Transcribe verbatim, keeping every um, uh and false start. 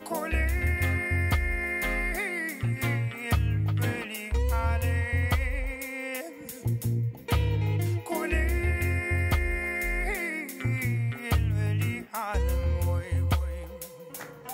كل البلي عليه كل البلي عليه